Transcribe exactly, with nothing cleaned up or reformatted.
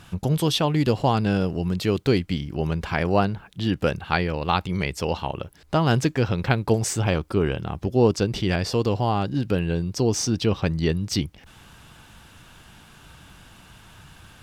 工作效率的话呢，我们就对比我们台湾、日本还有拉丁美洲好了。当然这个很看公司还有个人啊，不过整体来说的话，日本人做事就很严谨。